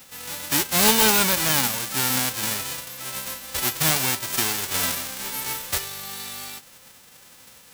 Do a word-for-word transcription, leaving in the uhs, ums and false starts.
The only limit now is your imagination. We can't wait to see what you're doing.